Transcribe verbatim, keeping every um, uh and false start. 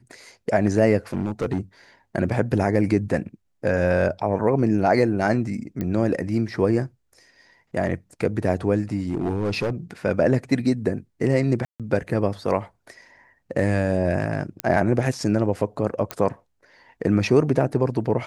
يعني زيك في النقطة دي. أنا بحب العجل جدا. آه على الرغم إن العجل اللي عندي من النوع القديم شوية، يعني كانت بتاعت والدي وهو شاب، فبقالها كتير جدا، إلا إني بحب أركبها بصراحة. آه يعني أنا بحس إن أنا بفكر أكتر. المشاوير بتاعتي برضو بروح